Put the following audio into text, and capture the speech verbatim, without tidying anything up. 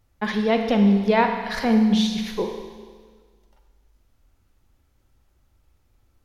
Maria Camilla Rengifo.